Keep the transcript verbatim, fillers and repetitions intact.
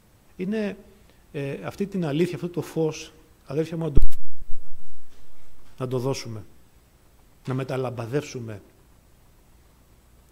Είναι ε, αυτή την αλήθεια, αυτό το φως, αδέρφια μου, να το, να το δώσουμε, να μεταλαμπαδεύσουμε